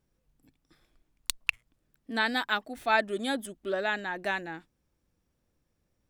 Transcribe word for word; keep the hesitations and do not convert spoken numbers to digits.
Nana Akufo-Addo nye dukplɔla na Ghana.